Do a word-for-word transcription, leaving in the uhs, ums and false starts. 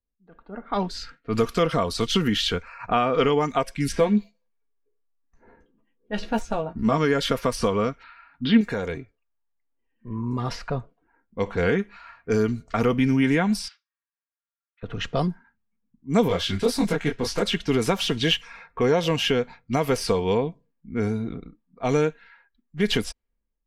doktor House. To doktor House, oczywiście. A Rowan Atkinson? Jaś Fasola. Mamy Jasia Fasolę. Jim Carrey. Maska. Okej. Okay. A Robin Williams? Piotruś Pan? No właśnie, to są takie postaci, które zawsze gdzieś kojarzą się na wesoło, ale wiecie co?